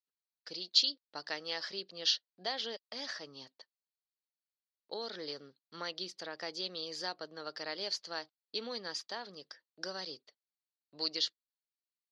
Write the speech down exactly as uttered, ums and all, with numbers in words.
Кричи, пока не охрипнешь, даже эха нет. Орлин, магистр Академии Западного Королевства и мой наставник, говорит: «Будешь